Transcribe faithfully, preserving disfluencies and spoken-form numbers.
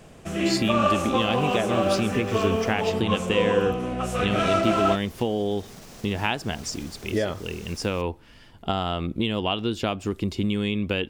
seem to be, you know, I think I remember seeing pictures of trash cleanup there, you know, and people wearing full, you know, hazmat suits basically. Yeah. And so, um, you know, a lot of those jobs were continuing, but